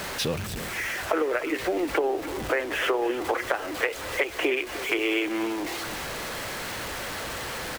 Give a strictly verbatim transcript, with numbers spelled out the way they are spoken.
Allora, il punto penso importante è che ehm,